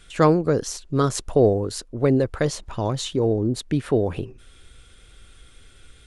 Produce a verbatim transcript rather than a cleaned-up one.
Strongest must pause when the precipice yawns before him.